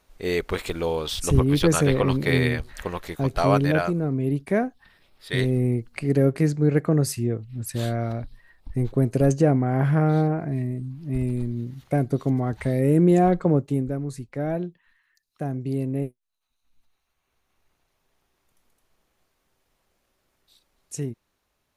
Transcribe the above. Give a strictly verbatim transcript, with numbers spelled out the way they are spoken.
eh, pues que los, los Sí, pues profesionales con los en, que, en- con los que aquí contaban en eran, Latinoamérica sí, eh, creo que es muy reconocido. O sea, encuentras Yamaha en, en tanto como academia, como tienda musical, también eh, sí.